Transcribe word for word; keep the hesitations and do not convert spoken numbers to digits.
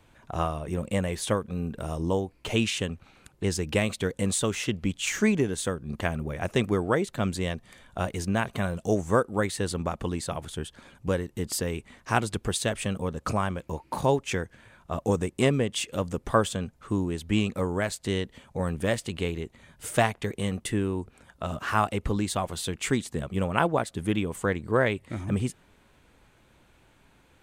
uh, you know, in a certain uh, location is a gangster, and so should be treated a certain kind of way. I think where race comes in uh, is not kind of an overt racism by police officers, but it, it's a how does the perception or the climate or culture uh, or the image of the person who is being arrested or investigated factor into uh, how a police officer treats them. You know, when I watched the video of Freddie Gray, uh-huh. I mean, he's